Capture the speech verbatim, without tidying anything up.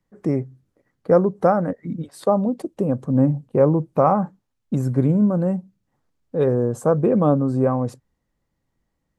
ter, que é lutar, né? E isso há muito tempo, né? Que é lutar, esgrima, né? É saber manusear uma